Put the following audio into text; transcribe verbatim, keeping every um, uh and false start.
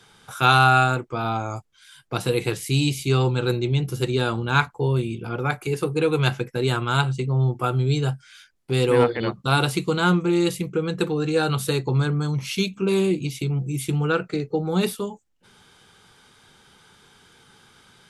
trabajar, para hacer ejercicio, mi rendimiento sería un asco y la verdad es que eso creo que me afectaría más, así como para mi vida. Me Pero imagino. estar así con hambre, simplemente podría, no sé, comerme un chicle y, sim- y simular que como eso